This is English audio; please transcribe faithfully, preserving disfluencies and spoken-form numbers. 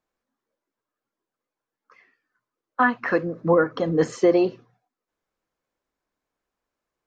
I couldn't work in the city.